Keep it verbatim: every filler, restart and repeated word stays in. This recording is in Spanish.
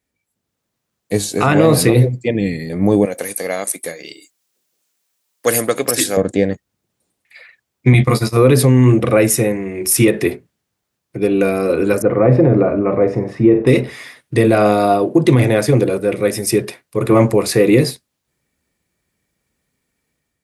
Es, es Ah, no, buena, ¿no? sí. Tiene muy buena tarjeta gráfica y, por ejemplo, ¿qué Sí. procesador tiene? Mi procesador es un Ryzen siete. De, la- de las de Ryzen, es la, la Ryzen siete de la última generación de las de Ryzen siete, porque van por series.